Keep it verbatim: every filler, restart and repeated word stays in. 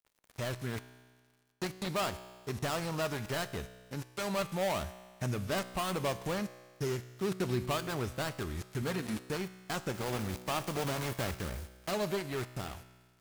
Cashmere sixty bucks, Italian leather jacket, and so much more. And the best part about Quince, they exclusively partner with factories committed to safe, ethical, and responsible manufacturing. Elevate your style.